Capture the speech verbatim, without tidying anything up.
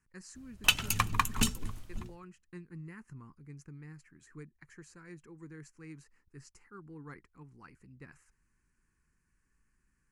As soon as the church was crumbled, it launched an anathema against the masters who had exercised over their slaves this terrible right of life and death.